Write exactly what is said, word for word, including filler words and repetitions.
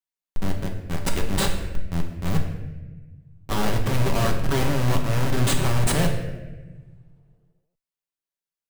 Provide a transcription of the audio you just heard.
Uh, you are creating your own content.